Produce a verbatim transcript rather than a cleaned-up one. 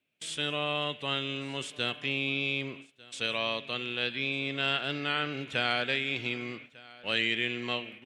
الصراط المستقيم صراط الذين أنعمت عليهم غير المغضوب